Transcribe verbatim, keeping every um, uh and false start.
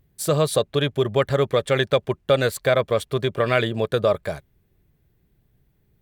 ଶହ ସତୁରି ପୂର୍ବଠାରୁ ପ୍ରଚଳିତ ପୁଟ୍ଟନେସ୍କାର ପ୍ରସ୍ତୁତି ପ୍ରଣାଳୀ ମୋତେ ଦରକାର ।